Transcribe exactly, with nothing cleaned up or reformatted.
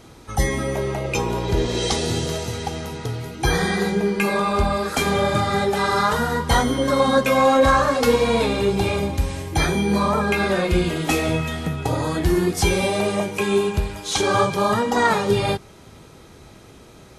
Shobolaye